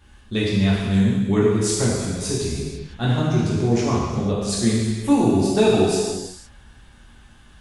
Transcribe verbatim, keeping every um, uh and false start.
Late in the afternoon, word would spread through the city, and hundreds of bourgeois pulled up to scream, "Fools! Devils!"